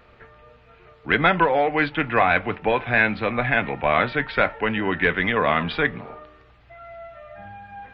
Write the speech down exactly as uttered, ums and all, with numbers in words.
Remember always to drive with both hands on the handlebars except when you are giving your arm signal.